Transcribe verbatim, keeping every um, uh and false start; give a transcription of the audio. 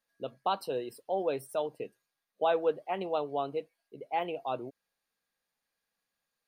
The butter is always salted. Why would anyone want it any other way?